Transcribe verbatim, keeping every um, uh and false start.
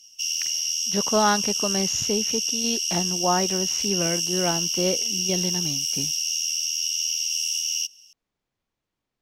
Giocò anche come safety and wide receiver durante gli allenamenti.